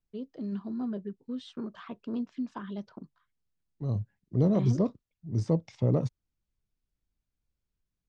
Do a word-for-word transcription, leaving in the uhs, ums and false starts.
قريت ان هم ما بيبقوش متحكمين في انفعالاتهم. اه لا لا فاهم؟ بالظبط. بالظبط فلا.